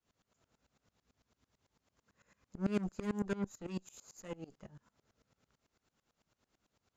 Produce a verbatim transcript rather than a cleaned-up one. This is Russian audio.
нинтендо свитч с авито